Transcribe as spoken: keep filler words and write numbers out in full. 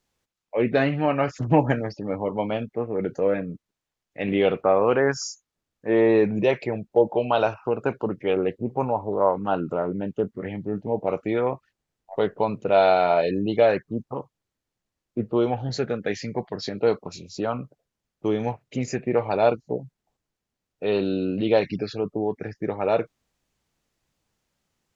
Ahorita mismo no estamos en nuestro mejor momento, sobre todo en, en Libertadores. Eh, diría que un poco mala suerte porque el equipo no ha jugado mal. Realmente, por ejemplo, el último partido fue contra el Liga de Quito y tuvimos un setenta y cinco por ciento de posesión. Tuvimos quince tiros al arco. El Liga de Quito solo tuvo tres tiros al arco.